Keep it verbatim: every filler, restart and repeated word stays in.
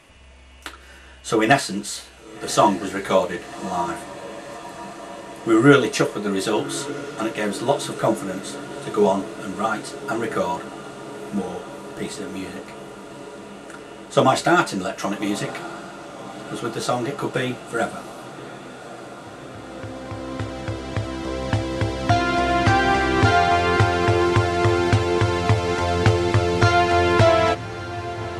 So in essence, the song was recorded live. We were really chuffed with the results, and it gave us lots of confidence to go on and write and record more pieces of music. So my start in electronic music was with the song It Could Be Forever.